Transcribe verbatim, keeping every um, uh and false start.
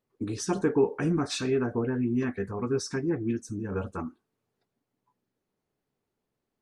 Gizarteko hainbat sailetako eragileak eta ordezkariak biltzen dira bertan.